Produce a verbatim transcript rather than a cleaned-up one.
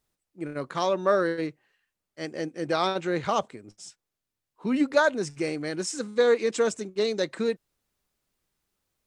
you know, Kyler Murray and, and, and DeAndre Hopkins. Who you got in this game, man? This is a very interesting game that could